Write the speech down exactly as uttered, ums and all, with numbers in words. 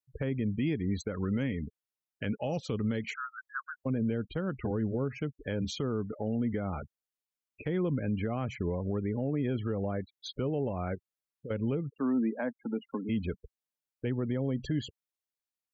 pagan deities that remained, and also to make sure that everyone in their territory worshipped and served only God. Caleb and Joshua were the only Israelites still alive who had lived through the exodus from Egypt. They were the only two